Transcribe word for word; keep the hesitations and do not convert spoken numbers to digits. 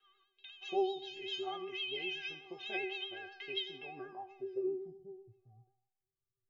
Volgens de islam is Jezus een profeet, terwijl het christendom hem afbeveelt van God te staan.